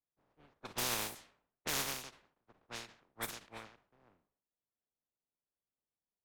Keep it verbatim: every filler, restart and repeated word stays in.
The ball is the place where the boy